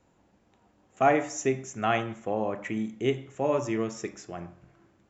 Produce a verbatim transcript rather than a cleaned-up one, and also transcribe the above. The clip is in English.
five six nine four three eight four zero six one